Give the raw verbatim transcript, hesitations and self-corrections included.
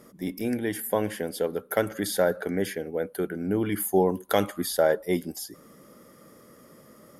The English functions of the Countryside Commission went to the newly formed Countryside Agency.